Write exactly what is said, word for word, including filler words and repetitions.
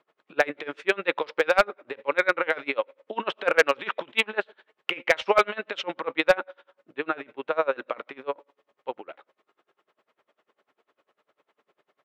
la intención de Cospedal de poner en regadío unos terrenos discutibles que casualmente son propiedad de una diputada del Partido Popular.